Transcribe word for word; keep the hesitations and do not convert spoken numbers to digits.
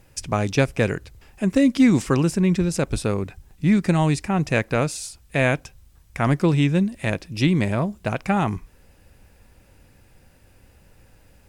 by Jeff Geddert. And thank you for listening to this episode. You can always contact us at comicalheathen at gmail dot com.